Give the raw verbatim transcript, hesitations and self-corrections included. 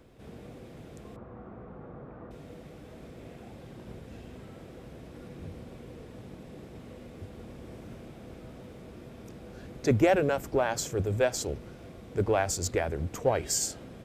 To get enough glass for the vessel, the glass is gathered twice.